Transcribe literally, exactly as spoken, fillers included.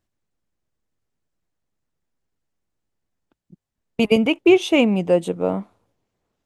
Bilindik bir şey miydi acaba?